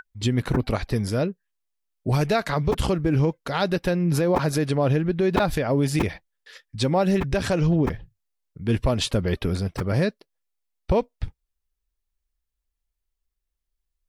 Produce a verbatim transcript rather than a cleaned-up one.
جيمي كروت راح تنزل، وهداك عم بدخل بالهوك عادة زي واحد زي جمال هيل بده يدافع أو يزيح. جمال هيل دخل هو بالبانش تبعته إذا انتبهت، بوب